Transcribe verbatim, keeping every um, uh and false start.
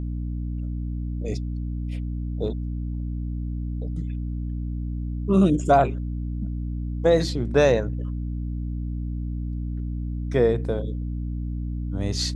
ماشي، ماشي. إمم، فعلًا. ماشي بداية. أوكي تمام. ماشي.